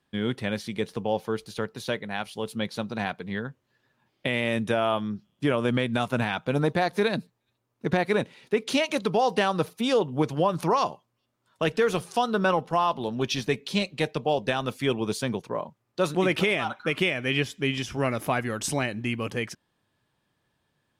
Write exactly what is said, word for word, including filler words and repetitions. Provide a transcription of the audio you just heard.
new. Tennessee gets the ball first to start the second half, so let's make something happen here. And, um, you know, they made nothing happen, and they packed it in. They pack it in. They can't get the ball down the field with one throw. Like, there's a fundamental problem, which is they can't get the ball down the field with a single throw. Doesn't well, they can. They can. They just they just run a five-yard slant, and Debo takes it.